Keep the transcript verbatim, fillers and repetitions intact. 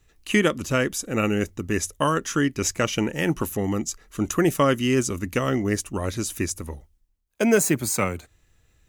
queued up the tapes and unearthed the best oratory, discussion and performance from twenty-five years of the Going West Writers' Festival. In this episode,